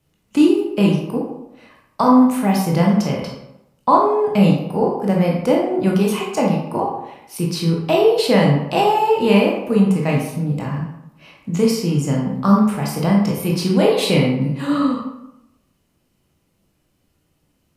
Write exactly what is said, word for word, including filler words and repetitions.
the에 있고 unprecedented, on에 있고 그 다음에 then 여기에 살짝 있고 situation에 포인트가 있습니다. This is an unprecedented situation.